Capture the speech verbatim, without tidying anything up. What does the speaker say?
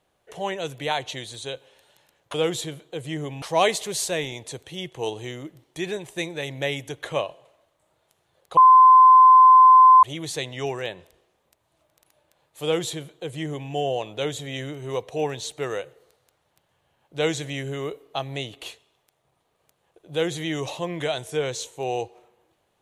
point of the Beatitudes is that for those of you who Christ was saying to people who didn't think they made the cut, he was saying, you're in. For those of you who mourn, those of you who are poor in spirit, those of you who are meek, those of you who hunger and thirst for